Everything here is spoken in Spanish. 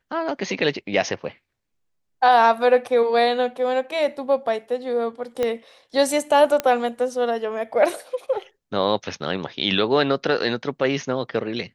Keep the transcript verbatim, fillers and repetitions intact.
Ah, no, que sí, que le... ya se fue. Ah, pero qué bueno, qué bueno que tu papá ahí te ayudó porque yo sí estaba totalmente sola, yo me acuerdo. No, pues no, imagínate. Y luego en otro, en otro país, no, qué horrible.